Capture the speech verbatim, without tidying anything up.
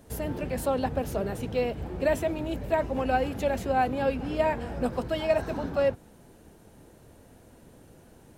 Centro que son las personas. Así que gracias, ministra, como lo ha dicho la ciudadanía hoy día, nos costó llegar a este punto de...